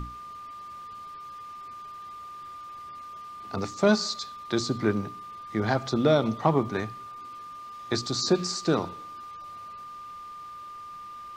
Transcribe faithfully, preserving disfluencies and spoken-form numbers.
And the first discipline you have to learn probably is to sit still.